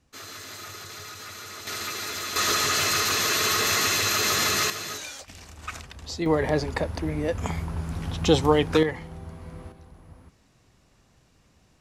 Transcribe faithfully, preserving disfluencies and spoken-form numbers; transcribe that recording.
See where it hasn't cut through yet? It's just right there.